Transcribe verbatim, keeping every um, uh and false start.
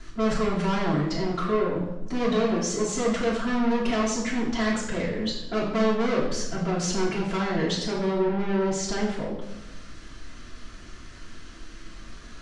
Therefore violent and cruel, Theodotus is said to have hung recalcitrant taxpayers up by ropes above smoky fires till they were nearly stifled.